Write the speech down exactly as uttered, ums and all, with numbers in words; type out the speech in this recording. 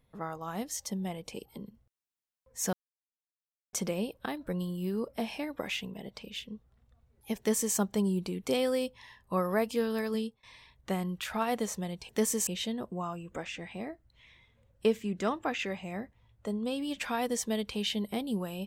of our lives to meditate in. So today I'm bringing you a hair brushing meditation. If this is something you do daily or regularly, then try this meditation. This is meditation while you brush your hair. If you don't brush your hair, then maybe try this meditation anyway